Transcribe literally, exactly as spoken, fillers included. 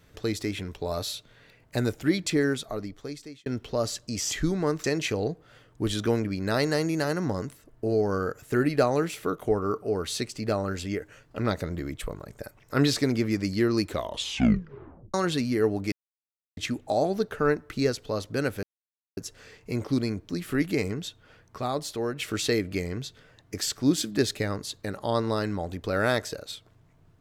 PlayStation Plus. And the three tiers are the PlayStation Plus two-month essential, which is going to be nine ninety-nine a month, or thirty dollars for a quarter, or sixty dollars a year. I'm not going to do each one like that. I'm just going to give you the yearly cost. sixty dollars a year will get you all the current P S Plus benefits, including free games, cloud storage for saved games, exclusive discounts, and online multiplayer access.